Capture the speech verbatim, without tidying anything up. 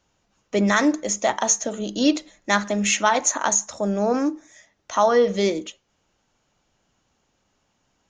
Benannt ist der Asteroid nach dem Schweizer Astronomen Paul Wild.